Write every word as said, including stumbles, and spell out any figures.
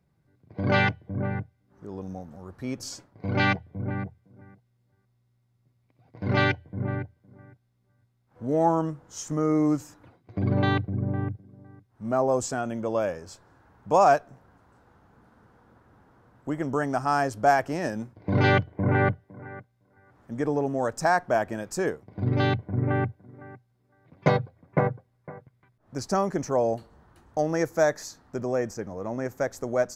Do a little more, more repeats. Warm, smooth, mellow sounding delays. But we can bring the highs back in and get a little more attack back in it too. This tone control only affects the delayed signal. It only affects the wet